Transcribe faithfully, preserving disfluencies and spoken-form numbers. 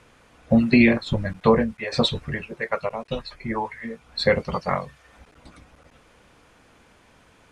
Un día, su mentor empieza a sufrir de cataratas y urge ser tratado.